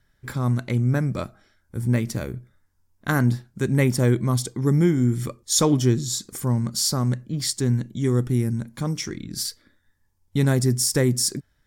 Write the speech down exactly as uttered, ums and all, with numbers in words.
become a member of NATO, and that NATO must remove soldiers from some Eastern European countries. United States